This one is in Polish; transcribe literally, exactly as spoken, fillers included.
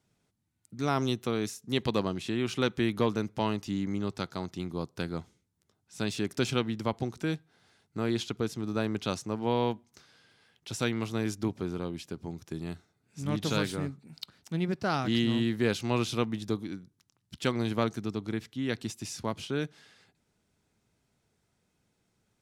Dla mnie to jest, nie podoba mi się. Już lepiej golden point i minuta countingu od tego. W sensie ktoś robi dwa punkty, no i jeszcze powiedzmy dodajmy czas, no bo czasami można je z dupy zrobić te punkty, nie? Z no niczego. To właśnie, no niby tak. I no. wiesz, możesz robić, do, ciągnąć walkę do dogrywki, jak jesteś słabszy.